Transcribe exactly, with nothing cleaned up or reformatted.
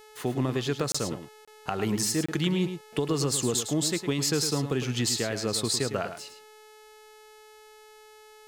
fogo na vegetação. Além de ser crime, todas as suas consequências são prejudiciais à sociedade.